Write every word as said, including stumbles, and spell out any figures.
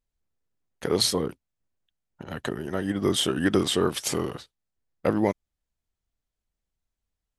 Cause like, yeah, cause you know you deserve you deserve to everyone.